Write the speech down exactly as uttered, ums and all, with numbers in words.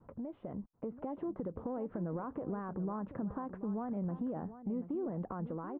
Mission is scheduled to deploy from the Rocket Lab Launch Complex one in Mahia, New Zealand on July